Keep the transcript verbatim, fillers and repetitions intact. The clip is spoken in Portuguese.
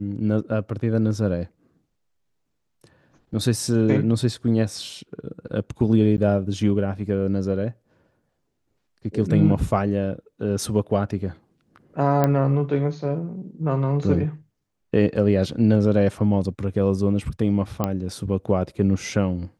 na, a partir da Nazaré. Não sei se, Sim. não sei se conheces a peculiaridade geográfica da Nazaré, que aquilo tem uma Hum, falha uh, subaquática. Ah, não, não tenho essa. Não, não, não Pronto. sabia. É, aliás, Nazaré é famosa por aquelas zonas porque tem uma falha subaquática no chão